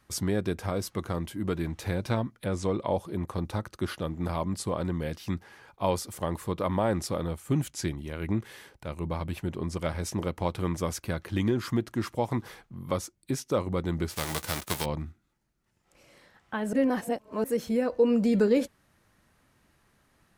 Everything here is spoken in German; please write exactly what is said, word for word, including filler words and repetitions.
Mehr Details bekannt über den Täter. Er soll auch in Kontakt gestanden haben zu einem Mädchen aus Frankfurt am Main, zu einer fünfzehnjährigen. Darüber habe ich mit unserer Hessen-Reporterin Saskia Klingelschmidt gesprochen. Was ist darüber denn bislang bekannt geworden? Also muss sich hier um die Berichte